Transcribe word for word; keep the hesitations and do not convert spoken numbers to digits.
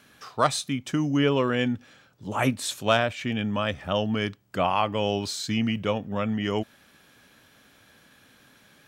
trusty two-wheeler in, lights flashing in my helmet, goggles, see me, don't run me over.